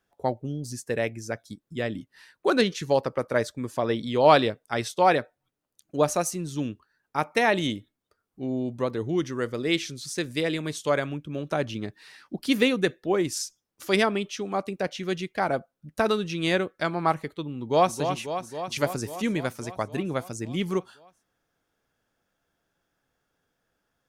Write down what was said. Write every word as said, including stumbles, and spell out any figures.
com alguns easter eggs aqui e ali. Quando a gente volta pra trás, como eu falei, e olha a história, o Assassin's um, até ali, o Brotherhood, o Revelations, você vê ali uma história muito montadinha. O que veio depois foi realmente uma tentativa de, cara, tá dando dinheiro, é uma marca que todo mundo gosta, gosta a gente, gosta, a gente vai fazer gosta, filme, gosta, vai fazer quadrinho, gosta, vai fazer gosta, livro. Gosta.